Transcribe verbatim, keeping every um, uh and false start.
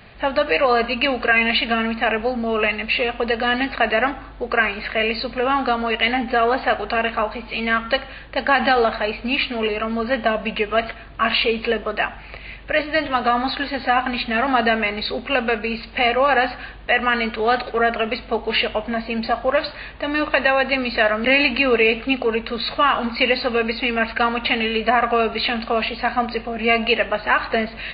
თავდაპირველად იგი უკრაინაში განვითარებულ მოვლენებს შეეხო და განაცხადა, რომ უკრაინის ხელისუფლებამ გამოიყენა ძალა საკუთარი ხალხის წინააღმდეგ და გადალახა ის ნიშნული, რომელზე დაბიჯებაც არ შეიძლებოდა. პრეზიდენტმა გამოსვლისას აღნიშნა, რომ ადამიანის უფლებების სფერო, რაც პერმანენტულად ყურადღების ფოკუსში ყოფნას იმსახურებს და მიუხედავად იმისა, რომ რელიგიური, ეთნიკური თუ სხვა უმცირესობების მიმართ გამოჩენილი დარღვევების შემთხვევაში სახელმწიფო რეაგირებას ახდენს,